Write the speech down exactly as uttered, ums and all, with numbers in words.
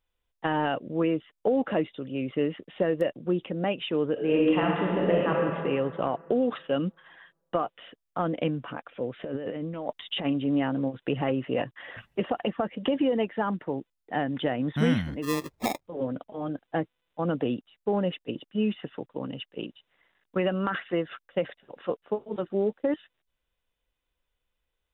uh, with all coastal users so that we can make sure that the encounters that they have in fields are awesome but unimpactful, so that they're not changing the animal's behaviour. If I, if I could give you an example, um, James, mm. recently we had a pet fawn on a on a beach, Cornish beach, beautiful Cornish beach, with a massive cliff top full of walkers.